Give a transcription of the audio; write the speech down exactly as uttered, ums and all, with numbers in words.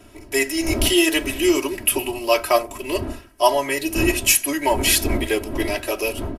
Dediğin iki yeri biliyorum, Tulum'la Cancun'u, ama Merida'yı hiç duymamıştım bile bugüne kadar.